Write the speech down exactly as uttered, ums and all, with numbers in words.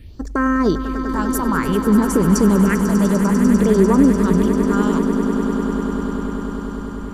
ภาคใต้ทั้งสมัยคุณทักษิณชินวัตรเป็นนายกรัฐมนตรีว่ามีความผิดพลาด